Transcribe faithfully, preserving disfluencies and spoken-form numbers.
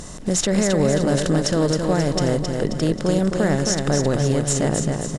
Mister Harewood left Matilda quieted, but deeply impressed by what he had said.